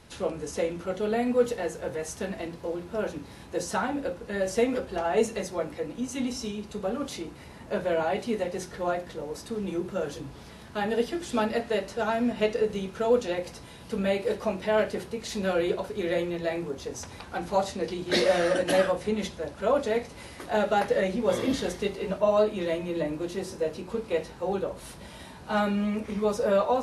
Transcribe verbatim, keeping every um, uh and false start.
from the same proto-language as a Western and Old Persian. The same, uh, same applies, as one can easily see, to Balochi, a variety that is quite close to New Persian. Heinrich Hübschmann at that time had uh, the project to make a comparative dictionary of Iranian languages. Unfortunately, he uh, never finished that project, uh, but uh, he was interested in all Iranian languages that he could get hold of. Um, he was uh, also